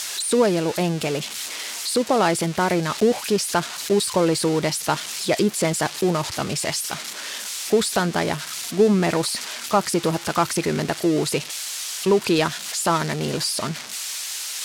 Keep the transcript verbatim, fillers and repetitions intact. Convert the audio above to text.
Suojeluenkeli. Supolaisen tarina uhkista, uskollisuudesta ja itsensä unohtamisesta. Kustantaja Gummerus kaksituhattakaksikymmentäkuusi. Lukija Saana Nilsson.